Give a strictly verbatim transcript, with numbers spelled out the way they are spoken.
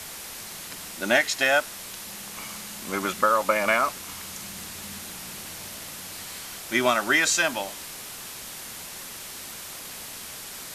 The next step, move his barrel band out. We want to reassemble